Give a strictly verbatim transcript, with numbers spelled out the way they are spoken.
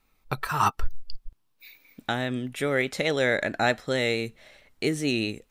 a cop. I'm Jory Taylor, and I play Izzy,